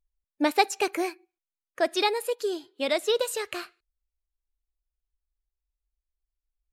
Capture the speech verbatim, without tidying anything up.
正親くん、こちらの席よろしいでしょうか。